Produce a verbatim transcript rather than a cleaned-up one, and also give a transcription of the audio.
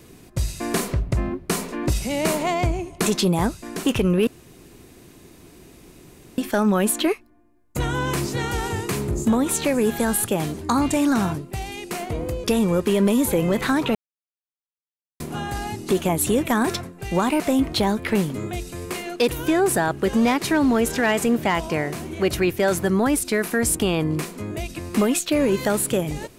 Did you know you can re refill moisture? Moisture refill skin all day long. Day will be amazing with hydration because you got Water Bank Gel Cream. It fills up with natural moisturizing factor, which refills the moisture for skin. Moisture refill skin